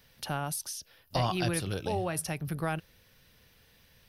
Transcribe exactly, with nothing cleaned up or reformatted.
tasks that oh, you would absolutely. have always taken for granted?